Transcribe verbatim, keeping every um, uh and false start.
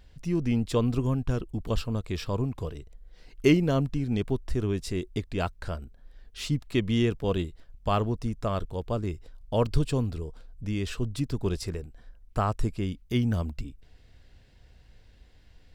তৃতীয় দিন চন্দ্রঘণ্টার উপাসনাকে স্মরণ করে। এই নামটির নেপথ্যে রয়েছে একটি আখ্যান। শিবকে বিয়ের পরে পার্বতী তাঁর কপালে অর্ধচন্দ্র দিয়ে সজ্জিত করেছিলেন। তা থেকেই এই নামটি।